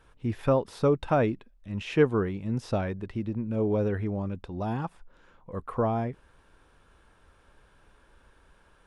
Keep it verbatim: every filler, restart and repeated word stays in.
He felt so tight and shivery inside that he didn't know whether he wanted to laugh or cry